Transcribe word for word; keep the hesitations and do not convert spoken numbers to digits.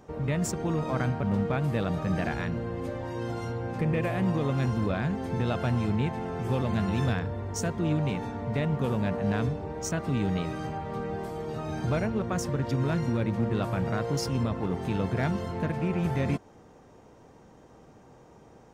dan sepuluh orang penumpang dalam kendaraan. Kendaraan golongan dua, delapan unit, golongan lima, satu unit, dan golongan enam, satu unit. Barang lepas berjumlah dua ribu delapan ratus lima puluh kilogram, terdiri dari